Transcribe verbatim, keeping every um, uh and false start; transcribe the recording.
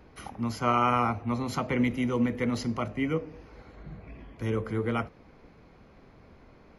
nos ha, no nos ha permitido meternos en partido, pero creo que la